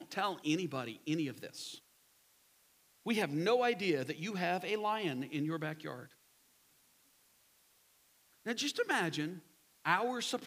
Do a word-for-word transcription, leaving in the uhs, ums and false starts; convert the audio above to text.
tell anybody any of this. We have no idea that you have a lion in your backyard. Now just imagine our surprise